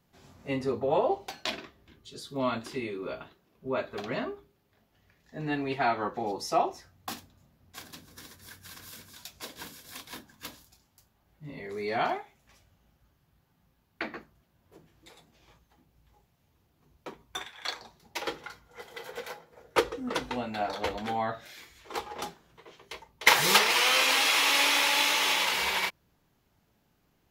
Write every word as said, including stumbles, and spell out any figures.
into a bowl. Just want to uh, wet the rim. And then we have our bowl of salt. Here we are. Blend that a little more.